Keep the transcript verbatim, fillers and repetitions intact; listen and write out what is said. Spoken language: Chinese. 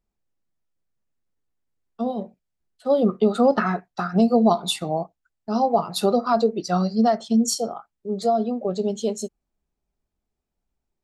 哦，说有有时候打打那个网球，然后网球的话就比较依赖天气了。你知道英国这边天气